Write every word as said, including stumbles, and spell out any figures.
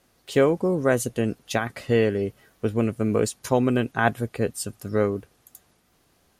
Kyogo resident Jack Hurley was one of the most prominent advocates of the road.